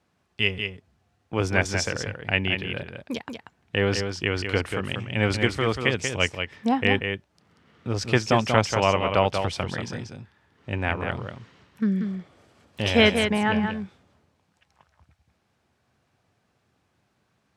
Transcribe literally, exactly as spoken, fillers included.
it, it was necessary. necessary. I needed, I needed it. it. Yeah, yeah. It was it was it was, it was good, good for me, me. and it was, and good, it was for good for those kids. kids. Like, like yeah, it, it, those, those kids, kids don't trust, trust a lot of adults, adults for some reason, reason in that in room. That room. Mm-hmm. Kids, kids, man. Yeah.